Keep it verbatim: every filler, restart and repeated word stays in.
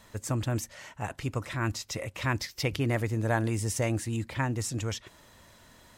that sometimes uh, people can't t- can't take in everything that Annalise is saying, so you can listen to it